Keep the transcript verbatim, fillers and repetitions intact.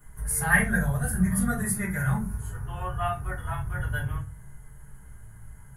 Sign लगा हुआ था संदीप जी, मैं तो इसलिए कह रहा हूँ। रामगढ़ रामगढ़ धन्यवाद।